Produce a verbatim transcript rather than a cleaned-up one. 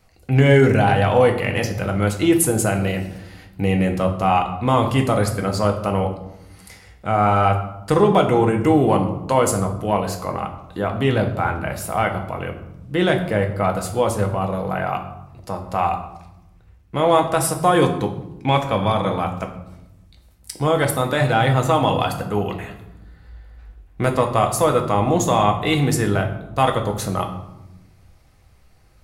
nöyrää ja oikein esitellä myös itsensä, niin, niin, niin tota, mä oon kitaristina soittanut ää, Troubadouri-duon toisena puoliskona ja bilebändeissä aika paljon bilekeikkaa tässä vuosien varrella. Ja, tota, me ollaan tässä tajuttu matkan varrella, että me oikeastaan tehdään ihan samanlaista duunia. Me tota, soitetaan musaa ihmisille tarkoituksena